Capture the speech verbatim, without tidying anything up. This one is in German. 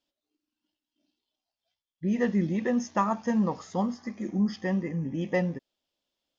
Weder die Lebensdaten noch sonstige Umstände im Leben